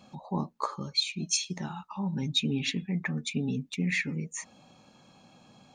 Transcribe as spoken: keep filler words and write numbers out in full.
或可续期的澳门居民身份证居民均是为此。